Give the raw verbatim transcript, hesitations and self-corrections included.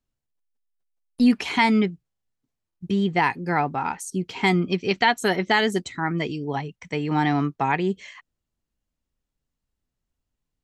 you can be that girl boss. You can, if, if that's a, if that is a term that you like, that you want to embody,